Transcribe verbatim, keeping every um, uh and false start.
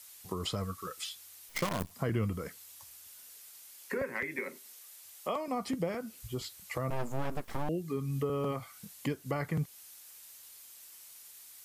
for Savage Riffs. Sean, how you doing today? Good. How you doing? Oh, not too bad. Just trying to avoid the cold and uh, get back in.